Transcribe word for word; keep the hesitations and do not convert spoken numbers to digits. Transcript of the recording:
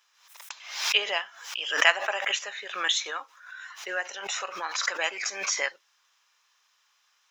Hera, irritada per aquesta afirmació, li va transformar els cabells en serp.